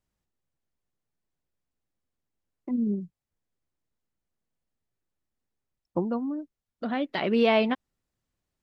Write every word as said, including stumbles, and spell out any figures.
Ừ, cũng đúng á. Tôi thấy tại bê a nó